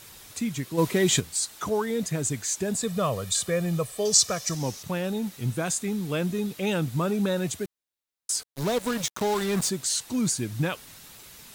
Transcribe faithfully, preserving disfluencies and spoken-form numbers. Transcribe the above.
Strategic locations. Corient has extensive knowledge spanning the full spectrum of planning, investing, lending, and money management. Leverage Corient's exclusive network.